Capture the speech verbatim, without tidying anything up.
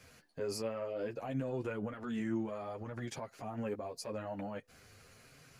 As uh, I know that whenever you uh, whenever you talk fondly about Southern Illinois,